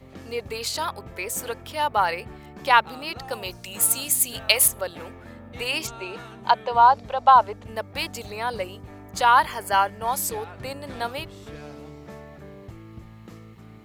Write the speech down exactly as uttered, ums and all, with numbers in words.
ਨਿਰਦੇਸ਼ਾਂ ਉੱਤੇ ਸੁਰੱਖਿਆ ਬਾਰੇ ਕੈਬਨਿਟ ਕਮੇਟੀ ਸੀ ਸੀ ਐੱਸ ਵੱਲੋਂ ਦੇਸ਼ ਦੇ ਅੱਤਵਾਦ ਪ੍ਰਭਾਵਿਤ ਨੱਬੇ ਜ਼ਿਲ੍ਹਿਆਂ ਲਈ ਚਾਰ ਹਜ਼ਾਰ ਨੌ ਸੌ ਤਿੰਨ ਨਵੇਂ